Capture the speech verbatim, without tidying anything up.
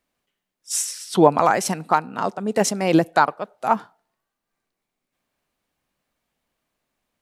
suomalaisen kannalta? Mitä se meille tarkoittaa?